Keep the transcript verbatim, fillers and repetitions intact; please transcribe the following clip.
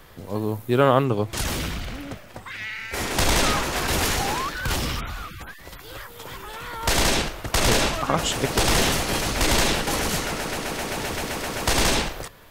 Also, jeder eine andere. Arsch,